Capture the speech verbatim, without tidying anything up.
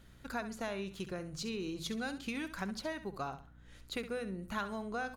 감사의 기관지 중앙기율감찰부가 최근 당원과